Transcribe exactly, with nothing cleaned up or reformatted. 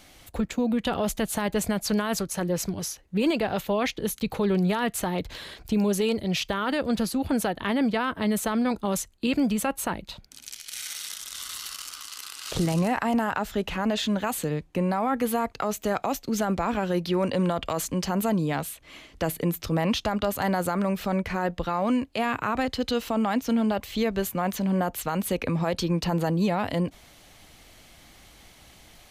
Kulturgüter aus der Zeit des Nationalsozialismus. Weniger erforscht ist die Kolonialzeit. Die Museen in Stade untersuchen seit einem Jahr eine Sammlung aus eben dieser Zeit. Klänge einer afrikanischen Rassel, genauer gesagt aus der Ost-Usambara-Region im Nordosten Tansanias. Das Instrument stammt aus einer Sammlung von Karl Braun. Er arbeitete von neunzehnhundertvier bis neunzehnhundertzwanzig im heutigen Tansania in